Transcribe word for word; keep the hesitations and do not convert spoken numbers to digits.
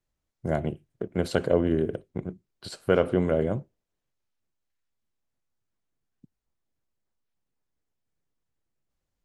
يعني نفسك قوي تسافرها في يوم من الأيام؟